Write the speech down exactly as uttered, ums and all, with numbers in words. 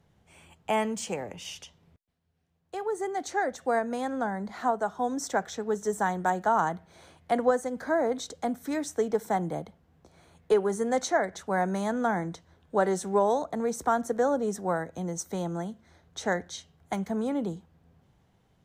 and cherished. It was in the church where a man learned how the home structure was designed by God and was encouraged and fiercely defended. It was in the church where a man learned what his role and responsibilities were in his family, church, and community.